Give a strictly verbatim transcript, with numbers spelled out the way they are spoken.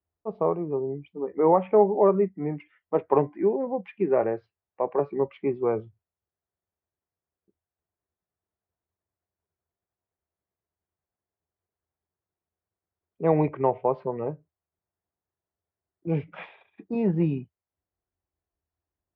Dinossauro, exatamente, também. Eu acho que é o ornitomimos. Mas pronto, eu, eu vou pesquisar essa. Para a próxima eu pesquiso essa. É um iconofóssil, não é? Easy.